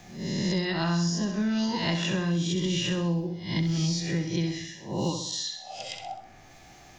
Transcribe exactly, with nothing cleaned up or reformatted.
There are several extrajudicial administrative courts.